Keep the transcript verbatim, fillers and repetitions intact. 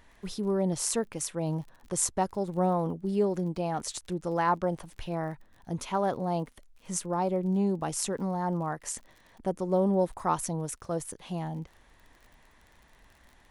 We were in a circus ring. The speckled roan wheeled and danced through the labyrinth of pear, until at length his rider knew by certain landmarks that the Lone Wolf Crossing was close at hand.